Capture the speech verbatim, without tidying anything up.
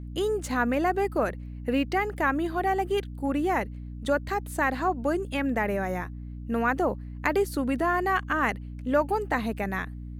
ᱤᱧ ᱡᱷᱟᱢᱮᱞᱟ ᱵᱮᱜᱚᱨ ᱨᱤᱴᱟᱨᱱ ᱠᱟᱹᱢᱤ ᱦᱚᱨᱟ ᱞᱟᱹᱜᱤᱫ ᱠᱩᱨᱤᱭᱟᱨ ᱡᱚᱛᱷᱟᱛ ᱥᱟᱨᱦᱟᱣ ᱵᱟᱹᱧ ᱮᱢ ᱫᱟᱲᱮᱣᱟᱭᱟ ᱾ ᱱᱚᱶᱟ ᱫᱚ ᱟᱹᱰᱤ ᱥᱩᱵᱤᱫᱷᱟ ᱟᱱᱟᱜ ᱟᱨ ᱞᱚᱜᱚᱱ ᱛᱟᱦᱮᱸ ᱠᱟᱱᱟ ᱾